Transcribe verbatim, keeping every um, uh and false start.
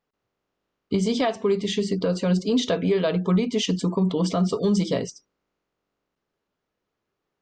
Die sicherheitspolitische Situation ist instabil, da die politische Zukunft Russlands so unsicher ist.